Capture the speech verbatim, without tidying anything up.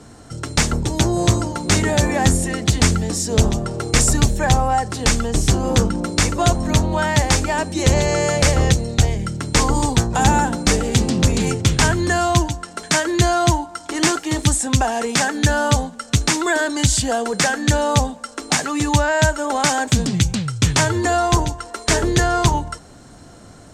Somebody I know, I'm rhyming sure what I know. I know you were the one for me. I know, I know.